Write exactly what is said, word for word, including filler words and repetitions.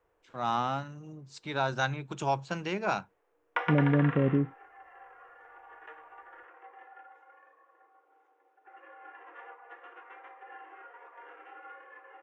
France की राजधानी कुछ ऑप्शन देगा? London, Paris.